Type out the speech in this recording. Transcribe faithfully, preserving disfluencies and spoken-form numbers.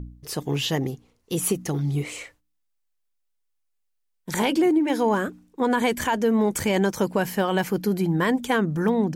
ne seront jamais, et c'est tant mieux. Règle numéro un, on arrêtera de montrer à notre coiffeur la photo d'une mannequin blonde